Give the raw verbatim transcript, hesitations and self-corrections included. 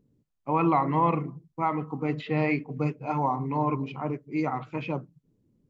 اولع نار واعمل كوبايه شاي كوبايه قهوه على النار مش عارف ايه على الخشب.